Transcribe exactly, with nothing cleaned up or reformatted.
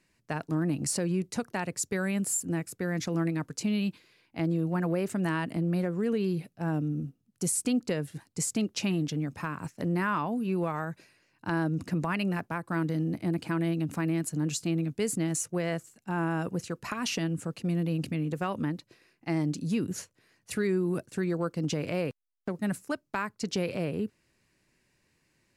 that learning. So you took that experience and the experiential learning opportunity, and you went away from that and made a really um, distinctive, distinct change in your path. And now you are um, combining that background in, in accounting and finance and understanding of business with uh, with your passion for community and community development and youth through through your work in J A. So we're going to flip back to J A.